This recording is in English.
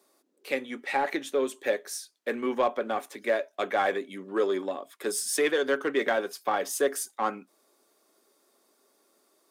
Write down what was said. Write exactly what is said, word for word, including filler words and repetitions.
can you package those picks and move up enough to get a guy that you really love? Because say there there could be a guy that's five six on